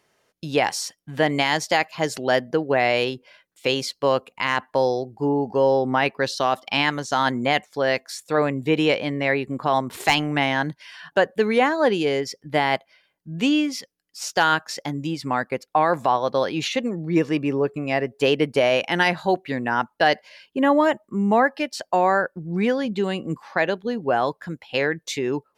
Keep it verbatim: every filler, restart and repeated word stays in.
Yes, the NASDAQ has led the way. Facebook, Apple, Google, Microsoft, Amazon, Netflix, throw NVIDIA in there. You can call them Fangman. But the reality is that these stocks and these markets are volatile. You shouldn't really be looking at it day to day, and I hope you're not. But you know what? Markets are really doing incredibly well compared to